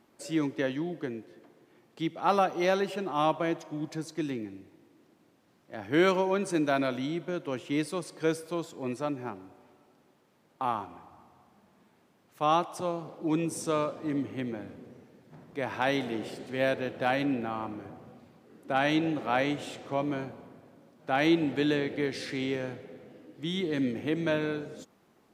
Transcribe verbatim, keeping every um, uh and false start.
Erziehung der Jugend. Gib aller ehrlichen Arbeit gutes Gelingen. Erhöre uns in deiner Liebe durch Jesus Christus, unseren Herrn. Amen. Vater unser im Himmel, geheiligt werde dein Name. Dein Reich komme, dein Wille geschehe, wie im Himmel,